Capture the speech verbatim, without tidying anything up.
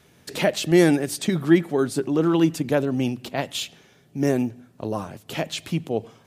Catch men, it's two Greek words that literally together mean catch men alive. Catch people